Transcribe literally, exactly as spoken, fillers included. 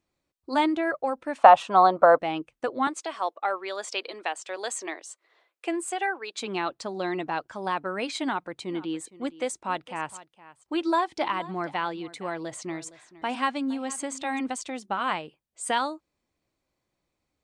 lender, or professional in Burbank that wants to help our real estate investor listeners, consider reaching out to learn about collaboration opportunities with this podcast. We'd love to add more value to our listeners by having you assist our investors buy, sell,